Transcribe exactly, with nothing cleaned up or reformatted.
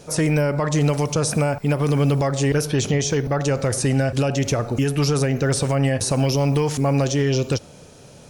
bardziej nowoczesne i na pewno będą bardziej bezpieczniejsze i bardziej atrakcyjne dla dzieciaków. Jest duże zainteresowanie samorządów. Mam nadzieję, że też